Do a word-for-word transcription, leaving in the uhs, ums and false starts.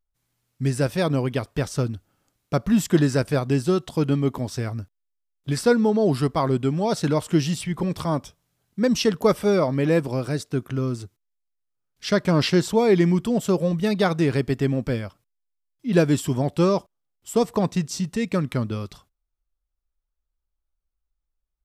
Mes affaires ne regardent personne. Pas plus que les affaires des autres ne me concernent. Les seuls moments où je parle de moi, c'est lorsque j'y suis contrainte. Même chez le coiffeur, mes lèvres restent closes. Chacun chez soi et les moutons seront bien gardés, répétait mon père. Il avait souvent tort, sauf quand il citait quelqu'un d'autre.